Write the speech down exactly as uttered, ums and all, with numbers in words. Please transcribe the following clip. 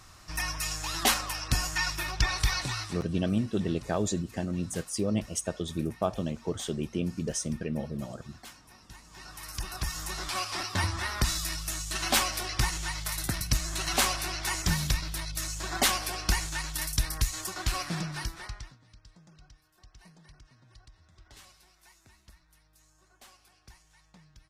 L'ordinamento delle cause di canonizzazione è stato sviluppato nel corso dei tempi da sempre nuove norme.